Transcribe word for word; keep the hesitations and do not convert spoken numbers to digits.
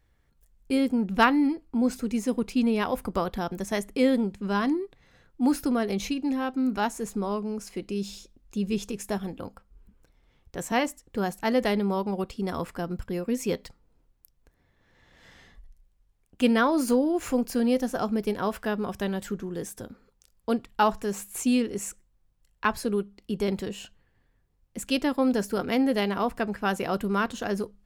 Irgendwann musst du diese Routine ja aufgebaut haben. Das heißt, irgendwann musst du mal entschieden haben, was ist morgens für dich die wichtigste Handlung. Das heißt, du hast alle deine Morgenroutineaufgaben priorisiert. Genauso funktioniert das auch mit den Aufgaben auf deiner To-Do-Liste. Und auch das Ziel ist absolut identisch. Es geht darum, dass du am Ende deine Aufgaben quasi automatisch, also